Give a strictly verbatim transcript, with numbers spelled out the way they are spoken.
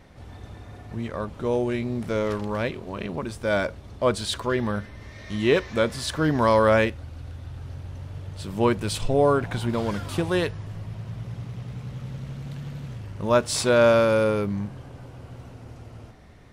We are going the right way. What is that? Oh, it's a screamer. Yep, that's a screamer, all right. Let's avoid this horde because we don't want to kill it. And let's um,